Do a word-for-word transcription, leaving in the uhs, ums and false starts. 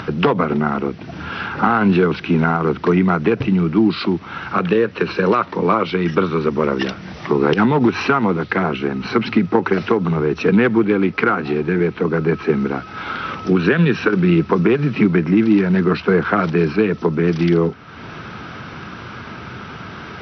Dobar narod, anđelski narod koji ima detinju dušu, a dete se lako laže i brzo zaboravlja. Ja mogu samo da kažem, Srpski pokret obnove će, ne bude li krađe devetog decembra, u zemlji Srbiji pobediti ubedljivije nego što je ha de ze pobedio